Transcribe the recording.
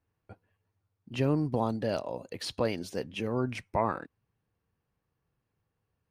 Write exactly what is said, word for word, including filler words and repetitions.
Joan Blondell explains that George Barnes